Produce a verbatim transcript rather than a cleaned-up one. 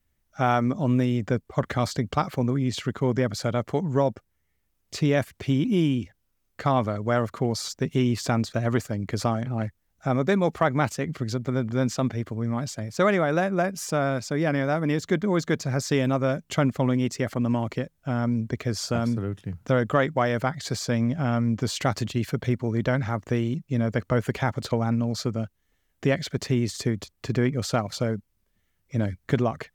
um, on the, the podcasting platform that we used to record the episode, I put Rob T F P E Carver, where of course the E stands for everything, because I, I am a bit more pragmatic, for example, than, than some people, we might say. So anyway, let, let's, uh, so yeah, anyway, that, I mean, it's good, always good to have, see another trend following E T F on the market, um, because um, Absolutely. they're a great way of accessing um, the strategy for people who don't have the, you know, the, both the capital and also the, the expertise to, to do it yourself. So, you know, good luck.